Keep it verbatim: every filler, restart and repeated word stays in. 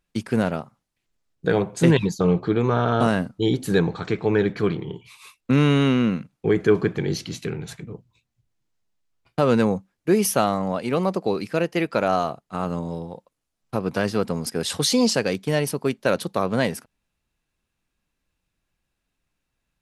行くなら。だから常え、にその車はい。にいつでも駆け込める距離にうーん。置いておくっていうのを意識してるんですけど。多分でも、ルイさんはいろんなとこ行かれてるから、あのー多分大丈夫だと思うんですけど、初心者がいきなりそこ行ったらちょっと危ないですか？